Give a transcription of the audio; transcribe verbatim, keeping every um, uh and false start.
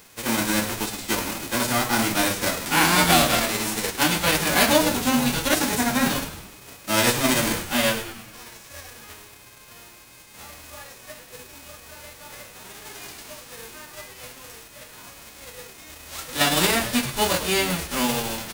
hay que mantener tu posición, ¿no? El tema se llama a mi parecer. Ah, ok, ok. A mi parecer. A ver, vamos a escuchar un poquito. ¿Tú eres el que está cantando? No, eres un amigo mío. Ah, ya. La movida hip hop aquí en nuestro